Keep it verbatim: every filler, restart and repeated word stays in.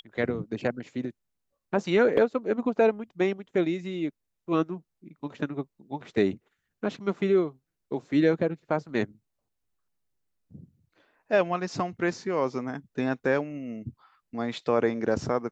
Eu quero deixar meus filhos. Assim, eu, eu, sou, eu me considero muito bem, muito feliz e atuando e conquistando o que eu conquistei. Acho que meu filho ou filha eu quero que faça o mesmo. É uma lição preciosa, né? Tem até um, uma história engraçada